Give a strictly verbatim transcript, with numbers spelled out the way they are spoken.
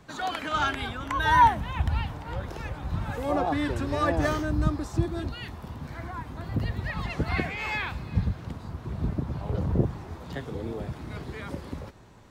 Corner beard to lie down in number seven. Check him anyway.